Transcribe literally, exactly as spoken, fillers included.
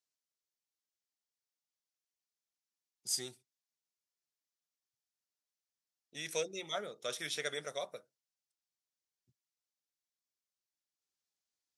Sim. E falando em Neymar, meu, tu acha que ele chega bem pra Copa?